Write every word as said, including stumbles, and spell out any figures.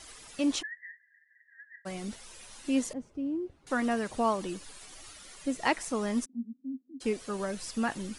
In China, he is esteemed for another quality, his excellence in the substitute for roast mutton.